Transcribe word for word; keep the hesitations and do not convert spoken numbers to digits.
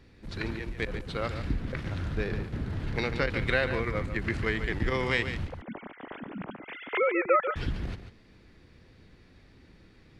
So Indian parents are, they're gonna try to grab hold of you before you can go away.